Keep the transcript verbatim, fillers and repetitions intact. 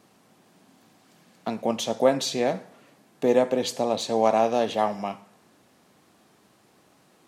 En conseqüència, Pere presta la seua arada a Jaume.